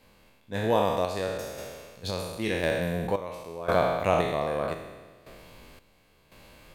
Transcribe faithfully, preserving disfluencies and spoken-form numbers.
ne huonot asiat ja sellaiset virheet niin korostuu aika radikaalillakin